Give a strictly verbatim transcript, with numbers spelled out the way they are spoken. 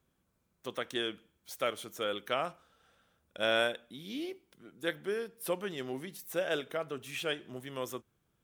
to takie starsze C L K. I jakby, co by nie mówić, C L K do dzisiaj, mówimy o